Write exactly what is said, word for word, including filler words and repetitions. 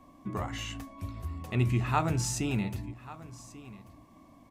brush. And if you haven't seen it, if you haven't seen it,